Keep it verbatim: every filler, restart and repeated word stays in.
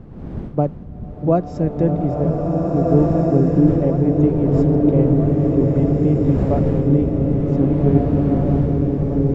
But what's certain is that the government will do everything it can to maintain the public security.